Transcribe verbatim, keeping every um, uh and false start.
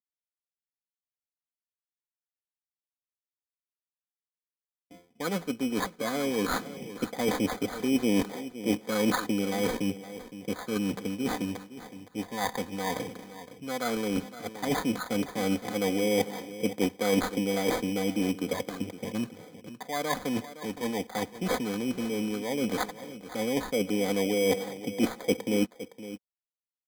One of the biggest barriers to patients receiving this brain stimulation to certain conditions is lack of knowledge. Not only are patients sometimes unaware that deep brain stimulation may be a good action for them, but quite often their general practitioner and even their neurologist may also be unaware that this technique